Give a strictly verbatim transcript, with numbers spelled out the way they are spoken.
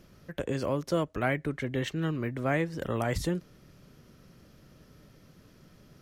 It is also applied to traditional midwives licensed